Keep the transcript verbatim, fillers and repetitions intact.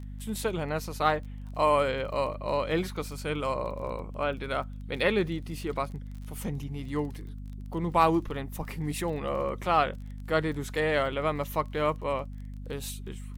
synes selv, han er så sej, og, og, og elsker sig selv, og, og, og alt det der. Men alle de, de siger bare sådan, for fanden din idiot, gå nu bare ud på den fucking mission, og klar, gør det du skal, og lad være med at fuck det op, og øh,